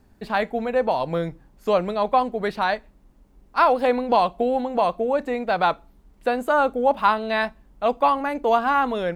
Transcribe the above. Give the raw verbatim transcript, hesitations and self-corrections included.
ใช้กูไม่ได้บอกมึงส่วนมึงเอากล้องกูไปใช้อ้าวโอเคมึงบอกกูมึงบอกกูก็จริงแต่แบบเซนเซอร์กูก็พังไงแล้วกล้องแม่งตัวห้าหมื่น